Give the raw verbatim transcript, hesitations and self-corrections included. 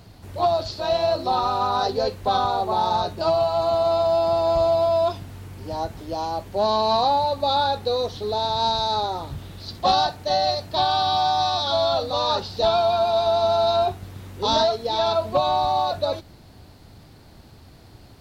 посилають поводу, як я поводу шла, спотикалася, а я воду